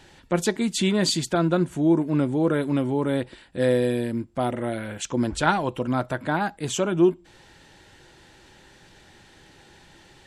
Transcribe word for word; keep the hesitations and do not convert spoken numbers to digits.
Perché i Cine si stanno dando fuori un'evore, un'evore eh, per scominciare o tornare a casa e sono ridotti